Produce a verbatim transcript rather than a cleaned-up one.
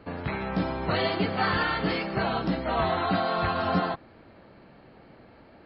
When you finally come to call.